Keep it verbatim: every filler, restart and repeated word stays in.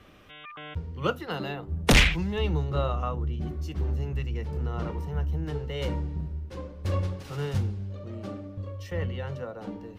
놀랍진 않아요. 분명히 뭔가 아 우리 있지 동생들이겠구나 라고 생각했는데 저는 우리 최리한 줄 알았는데